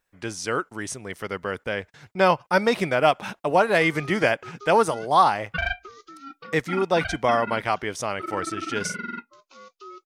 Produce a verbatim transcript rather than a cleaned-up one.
dessert recently for their birthday. No, I'm making that up. Why did I even do that? That was a lie. If you would like to borrow my copy of Sonic Forces, just